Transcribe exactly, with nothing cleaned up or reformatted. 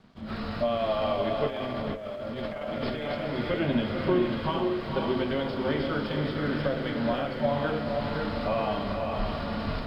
Uh, we put in a new capping station. We put in an improved pump that we've been doing some research into to try to make them last longer. Um,